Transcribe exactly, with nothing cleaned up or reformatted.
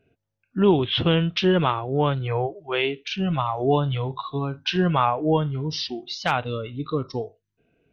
鹿村芝麻蜗牛为芝麻蜗牛科芝麻蜗牛属下的一个种。